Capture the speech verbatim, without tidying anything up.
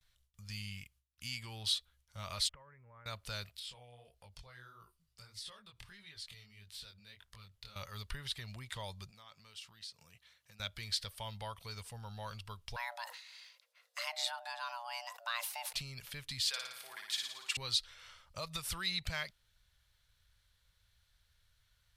the Eagles, uh, a starting lineup that saw a player that started the previous game you had said, Nick, but uh, or the previous game we called, but not most recently, and that being Stephon Barkley, the former Martinsburg player. Hedgesville goes on a win by fifteen, fifty-seven forty-two, which was of the three pack